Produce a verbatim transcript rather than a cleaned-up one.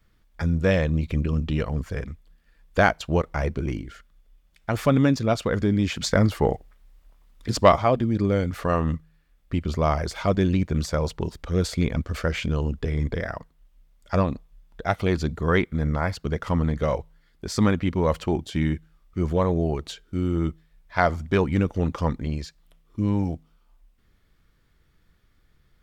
and then you can go and do your own thing. That's what I believe. And fundamentally, that's what Everyday Leadership stands for. It's about how do we learn from people's lives, how they lead themselves both personally and professional day in, day out. I don't, accolades are great and they're nice, but they come and they go. There's so many people I've talked to who have won awards, who have built unicorn companies, who